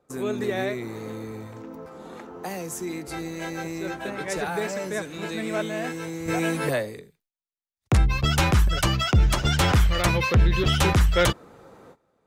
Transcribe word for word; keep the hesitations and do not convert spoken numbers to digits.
बोल दिया है ऐसी चीज़ देख सकते हैं पूछने वाले हैं थोड़ा होकर वीडियो शूट कर